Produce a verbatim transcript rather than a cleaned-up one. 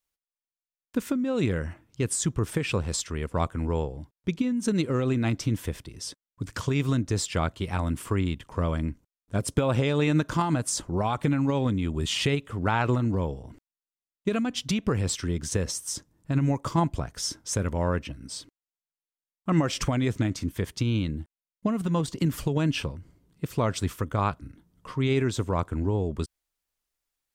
The familiar, yet superficial history of rock and roll begins in the early nineteen fifties, with Cleveland disc jockey Alan Freed crowing, "That's Bill Haley and the Comets, rockin' and rollin' you with shake, rattle, and roll." Yet a much deeper history exists, and a more complex set of origins. On March twentieth, nineteen fifteen, one of the most influential, if largely forgotten, creators of rock and roll was